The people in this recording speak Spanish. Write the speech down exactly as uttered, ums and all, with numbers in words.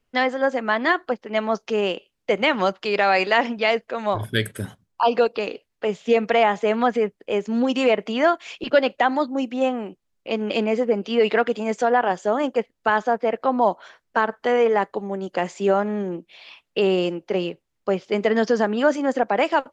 una vez a la semana, pues tenemos que, tenemos que ir a bailar. Ya es como Perfecto. algo que pues siempre hacemos, es, es muy divertido y conectamos muy bien en, en ese sentido. Y creo que tienes toda la razón en que pasa a ser como parte de la comunicación eh, entre, pues, entre nuestros amigos y nuestra pareja.